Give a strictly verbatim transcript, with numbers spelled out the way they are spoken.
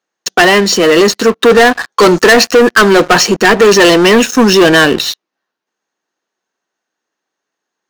La transparència de l'estructura contrasten amb l'opacitat dels elements funcionals.